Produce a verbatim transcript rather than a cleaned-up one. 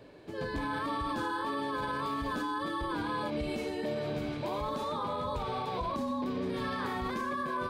love you all night.